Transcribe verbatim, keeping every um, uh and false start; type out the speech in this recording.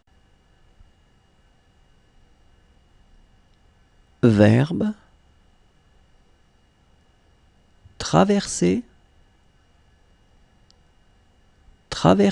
Verbe traverser, traverser.